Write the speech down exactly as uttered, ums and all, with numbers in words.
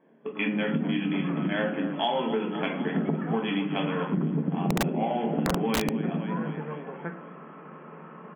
in their communities, Americans all over this country supporting each other, uh, all boys.